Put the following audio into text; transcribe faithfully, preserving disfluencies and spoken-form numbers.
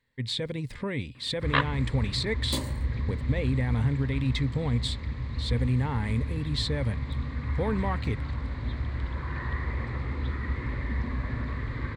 seventy-three, seventy-nine twenty-six, with May down one hundred eighty-two points, seventy-nine eighty-seven. Horn Market